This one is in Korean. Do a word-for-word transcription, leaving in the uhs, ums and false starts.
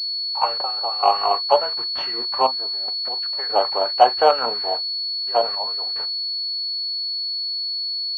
방탄사나 떠내붙이 그런데 뭐 어떻게 갈 거야? 날짜는 뭐 기한은 어느 정도?